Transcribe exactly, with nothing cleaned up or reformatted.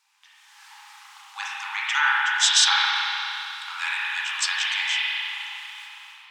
with the return to society of that individual's education.